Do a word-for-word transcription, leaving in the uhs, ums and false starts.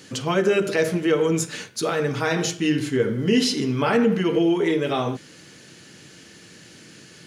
Und heute treffen wir uns zu einem Heimspiel für mich in meinem Büro in Raum